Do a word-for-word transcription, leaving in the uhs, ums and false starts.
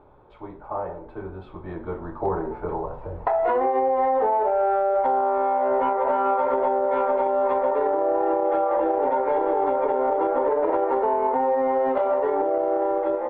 Sweet Hind, too. This would be a good recording fiddle, I think.